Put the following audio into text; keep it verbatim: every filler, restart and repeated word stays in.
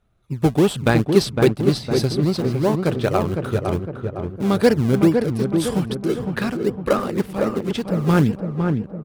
بہٕ گوس بینک کس پٔتمس حصس منٛز لاکر چلاونہٕ خٲطرٕ، مگر مےٚ ڈوٚل تتہِ ژھۄٹھ تہٕ گردٕ پرٛانہِ فایلہٕ وٕچھتھ من۔